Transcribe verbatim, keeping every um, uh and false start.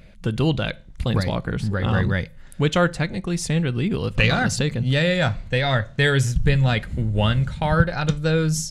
the dual deck planeswalkers. Right, right, um, right, right. Which are technically standard legal, if they I'm not are. mistaken. Yeah, yeah, yeah. They are. There has been like one card out of those